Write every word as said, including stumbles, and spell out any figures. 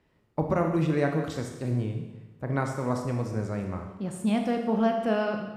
opravdu žili jako křesťani, tak nás to vlastně moc nezajímá. Jasně, to je pohled